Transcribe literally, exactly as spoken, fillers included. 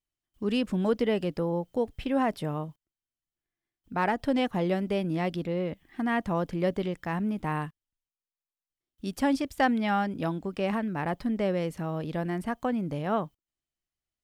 우리 부모들에게도 꼭 필요하죠. 마라톤에 관련된 이야기를 하나 더 들려드릴까 합니다. 이천십삼 년 영국의 한 마라톤 대회에서 일어난 사건인데요.